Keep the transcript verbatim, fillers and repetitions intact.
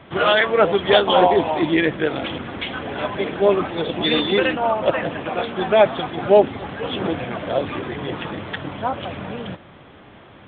Non è pure studiato da questi direte là. A piccolo che sono dirigenti, da scusarci un po', sono